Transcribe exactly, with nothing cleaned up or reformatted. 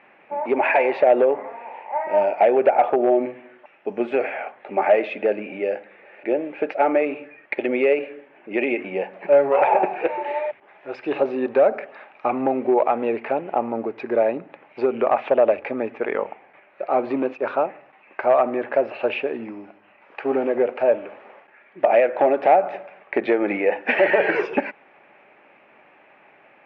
يمحيش له أيودع أخوهم ببزح كمحيش دالي إياه جن فتعمي كلمية يري إياه اسكي حزي داك أمونغو أمريكان أمونغو تجراين زلوا أفلا لا كم يتريو أبزي متأخا كا أمريكا زحشيو تولو نجار تالو بعير كونتات كجمرية